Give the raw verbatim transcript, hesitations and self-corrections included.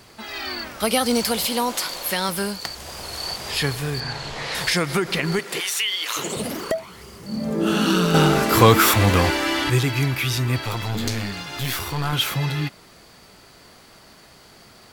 Regarde une étoile filante, fais un vœu. Je veux... Je veux qu'elle me désire. Ah, croque fondant. Des légumes cuisinés par bon Dieu. Du fromage fondu.